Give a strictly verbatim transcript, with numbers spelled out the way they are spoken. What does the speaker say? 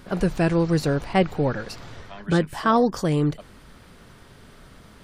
of the Federal Reserve headquarters. But Powell claimed